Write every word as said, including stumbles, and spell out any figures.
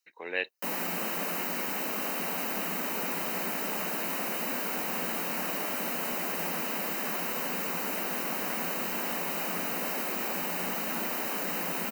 Colette.